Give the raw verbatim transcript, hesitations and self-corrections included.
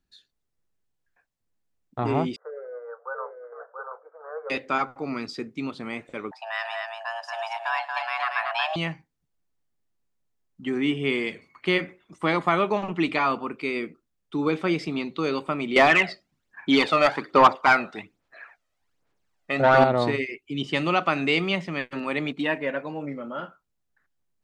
te Ajá. dice, bueno, estaba como en séptimo semestre aproximadamente cuando se me dio todo el tema de la pandemia. Yo dije que fue, fue algo complicado porque tuve el fallecimiento de dos familiares y eso me afectó bastante. Entonces, claro. Iniciando la pandemia, se me muere mi tía, que era como mi mamá.